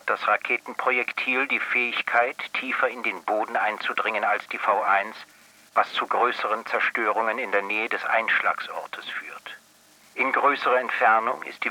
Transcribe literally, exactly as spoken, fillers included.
das Raketenprojektil die Fähigkeit, tiefer in den Boden einzudringen als die V eins, was zu größeren Zerstörungen in der Nähe des Einschlagsortes führt. In größerer Entfernung ist die